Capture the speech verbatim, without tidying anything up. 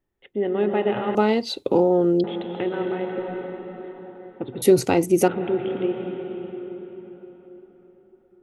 Ich bin ja neu bei der Arbeit und das Einarbeiten, also beziehungsweise die Sachen durchlesen